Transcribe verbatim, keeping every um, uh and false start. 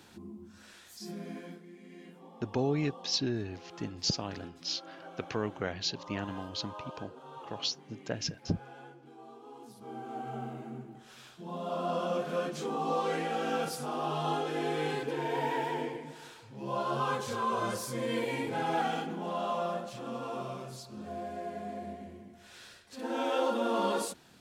The boy observed in silence the progress of the animals and people across the desert. What a joyous holiday! Watch us sing and watch us play. Tell us